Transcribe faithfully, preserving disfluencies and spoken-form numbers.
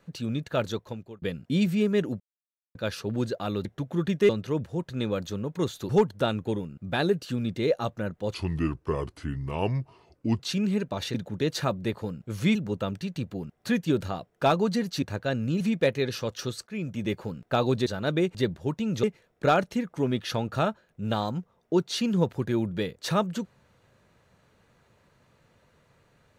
Unit কার্যক্ষম করবেন। EVM এর সবুজ আলো টুকরোটিতে যন্ত্র ভোট নেওয়ার জন্য প্রস্তুত। ভোট দান করুন। ব্যালট ইউনিটে আপনার পছন্দের প্রার্থীর নাম ও চিহ্নের পাশের কুটে ছাপ দেখুন। ভিল বোতামটি টিপুন। তৃতীয় ধাপ, কাগজের চি থাকা নিভি প্যাটের স্বচ্ছ স্ক্রিনটি দেখুন। কাগজে জানাবে যে ভোটিং প্রার্থীর ক্রমিক সংখ্যা, নাম ও চিহ্ন ফুটে উঠবে। ছাপযুক্ত